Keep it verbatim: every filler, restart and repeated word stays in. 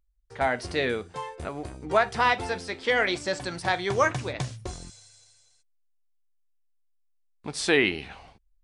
cards too. Uh, what types of security systems have you worked with? Let's see.